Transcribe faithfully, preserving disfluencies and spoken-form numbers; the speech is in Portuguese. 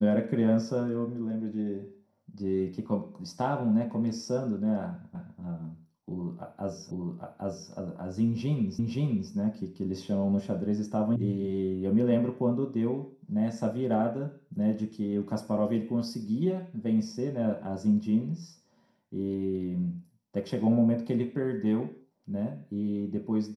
eu era criança, eu me lembro de, de que co- estavam, né, começando, né, a, a- a- o- a- as, o- a- as, a- as engines, engines, né, que, que eles chamam no xadrez, estavam. E eu me lembro quando deu, né, essa virada, né, de que o Kasparov ele conseguia vencer, né, as engines, e até que chegou um momento que ele perdeu, né, e depois